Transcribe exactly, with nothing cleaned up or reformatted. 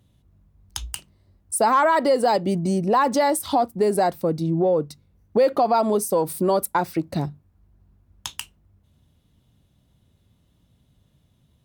Sahara Desert be the largest hot desert for the world, wey cover most of North Africa.